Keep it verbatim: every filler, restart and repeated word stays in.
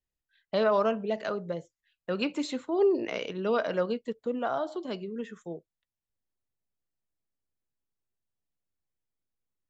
هيبقى وراه البلاك اوت بس. لو جبت الشيفون اللي هو لو جبت التل اقصد هجيب له شيفون.